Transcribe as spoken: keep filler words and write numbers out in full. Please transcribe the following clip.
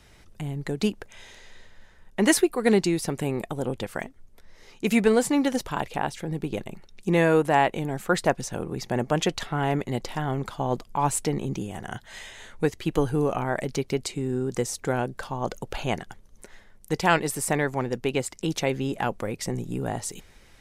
and go deep. And this week we're going to do something a little different. If you've been listening to this podcast from the beginning, you know that in our first episode, we spent a bunch of time in a town called Austin, Indiana, with people who are addicted to this drug called Opana. The town is the center of one of the biggest H I V outbreaks in the U S